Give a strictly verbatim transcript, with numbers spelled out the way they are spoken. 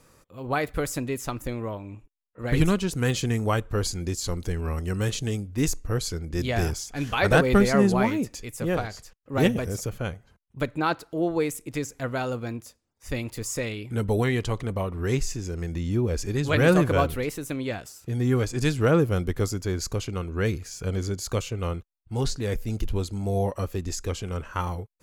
a white person did something wrong, right? But you're not just mentioning white person did something wrong. You're mentioning this person did yeah. this. And by and the way, they are white. white. It's a yes. fact, right? Yeah, but it's a fact. But not always it is a relevant thing to say. No, but when you're talking about racism in the U S, it is when relevant. When you talk about racism, yes. In the U S, it is relevant because it's a discussion on race, and it's a discussion on, mostly I think it was more of a discussion on how